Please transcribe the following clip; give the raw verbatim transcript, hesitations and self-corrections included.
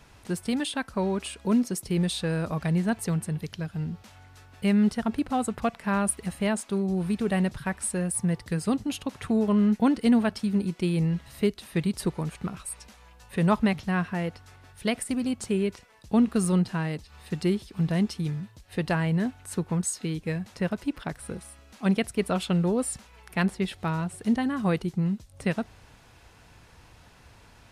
systemischer Coach und systemische Organisationsentwicklerin. Im Therapiepause-Podcast erfährst du, wie du deine Praxis mit gesunden Strukturen und innovativen Ideen fit für die Zukunft machst. Für noch mehr Klarheit, Flexibilität und Gesundheit für dich und dein Team. Für deine zukunftsfähige Therapiepraxis. Und jetzt geht's auch schon los. Ganz viel Spaß in deiner heutigen Therapie.